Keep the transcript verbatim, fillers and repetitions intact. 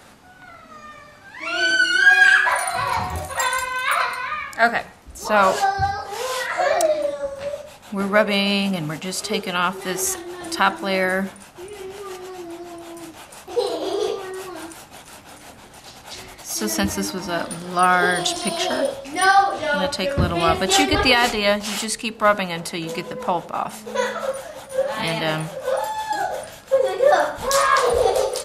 Okay, so we're rubbing and we're just taking off this top layer. So since this was a large picture, it's going to take a little while. But you get the idea. You just keep rubbing until you get the pulp off. And um,